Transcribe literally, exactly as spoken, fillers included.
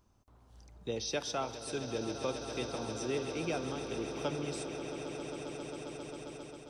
Les chercheurs turcs de l'époque prétendirent également que les premiers